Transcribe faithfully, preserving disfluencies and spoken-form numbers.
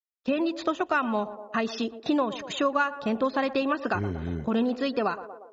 県立図書館も廃止、機能縮小が検討されていますが、これについては